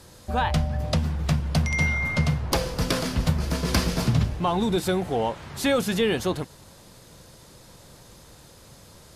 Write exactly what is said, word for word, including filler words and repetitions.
快！忙碌的生活，谁有时间忍受疼？